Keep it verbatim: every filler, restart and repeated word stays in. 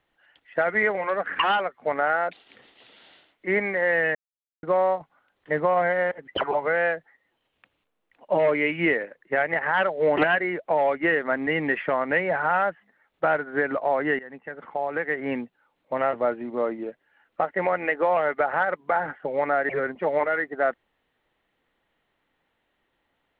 شبیه اونا رو خلق کند. این نگاه نگاه در واقع آیه‌ایه، یعنی هر هنری آیه و نشانه‌ای هست بر ذل آیه، یعنی که خالق این هنر و زیباییه. وقتی ما نگاه به هر بحث هنری داریم، چه هنری که در